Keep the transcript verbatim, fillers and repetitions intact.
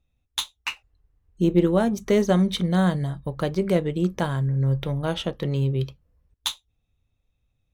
ibiri wagitezamu kinaana okagigabira itaano notunga ashatu n'ibiri.